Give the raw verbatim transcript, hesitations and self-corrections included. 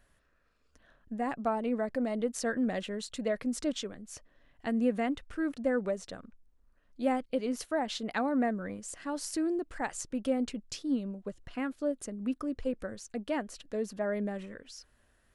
That body recommended certain measures to their constituents, and the event proved their wisdom. Yet it is fresh in our memories how soon the press began to teem with pamphlets and weekly papers against those very measures.